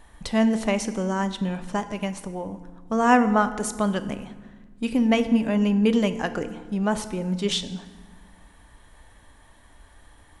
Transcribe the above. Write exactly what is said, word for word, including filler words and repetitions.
turned the face of the large mirror flat against the wall, while I remarked despondently, "You can make me only middling ugly. You must be a magician."